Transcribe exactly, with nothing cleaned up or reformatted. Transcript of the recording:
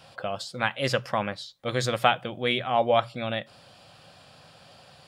podcast, and that is a promise because of the fact that we are working on it